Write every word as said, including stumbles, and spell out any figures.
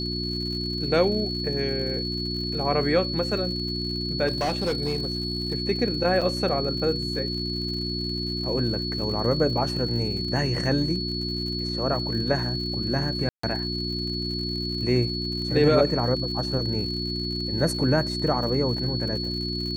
لو آه العربيات مثلا بقت بعشرة جنيه مثلا، تفتكر ده هيأثر على البلد ازاي؟ هقول لك، لو العربية بقت بعشرة جنيه ده هيخلي الشوارع كلها كلها فيها شارع. ليه؟ عشان ليه انت بقى؟ دلوقتي العربية بقت بعشرة جنيه، الناس كلها هتشتري عربية واتنين وتلاتة.